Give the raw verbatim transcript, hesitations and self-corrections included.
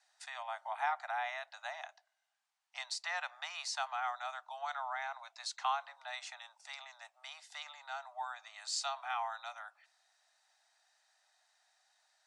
feel like, well, how could I add to that? Instead of me somehow or another going around with this condemnation and feeling that me feeling unworthy is somehow or another